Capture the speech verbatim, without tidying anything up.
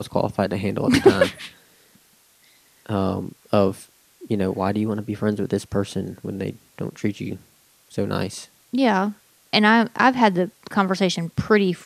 was qualified to handle at the time. um, of, you know, why do you want to be friends with this person when they don't treat you so nice? Yeah. And I, I've had the conversation pretty